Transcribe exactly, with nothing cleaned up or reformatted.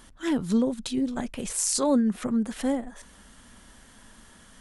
I have loved you like a son from the first.